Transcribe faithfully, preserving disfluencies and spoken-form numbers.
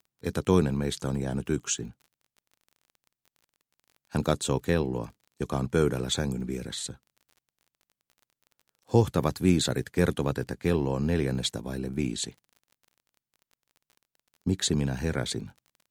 että toinen meistä on jäänyt yksin. Hän katsoo kelloa, joka on pöydällä sängyn vieressä. Hohtavat viisarit kertovat, että kello on neljännestä vaille viisi. Miksi minä heräsin,